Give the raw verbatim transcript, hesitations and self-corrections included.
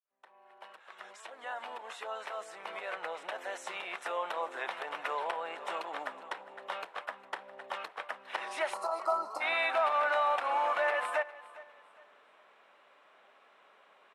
Soñamos los inviernos, necesito, no dependo y tú. Si estoy contigo, no dudes de